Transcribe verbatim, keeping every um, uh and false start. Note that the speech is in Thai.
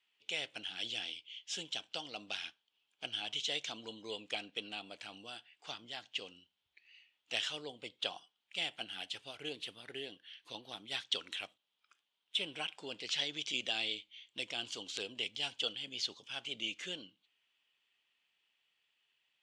แก้ปัญหาใหญ่ซึ่งจับต้องลำบากปัญหาที่ใช้คำรวมๆกันเป็นนามธรรมว่าความยากจนแต่เขาลงไปเจาะแก้ปัญหาเฉพาะเรื่องเฉพาะเรื่องของความยากจนครับเช่นรัฐควรจะใช้วิธีใดในการส่งเสริมเด็กยากจนให้มีสุขภาพที่ดีขึ้น